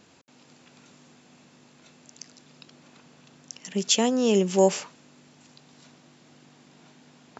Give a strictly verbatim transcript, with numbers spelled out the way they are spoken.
рычание львов